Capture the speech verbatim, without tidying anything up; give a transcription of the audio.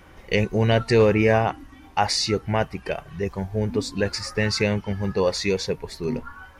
En una teoría axiomática de conjuntos, la existencia de un conjunto vacío se postula.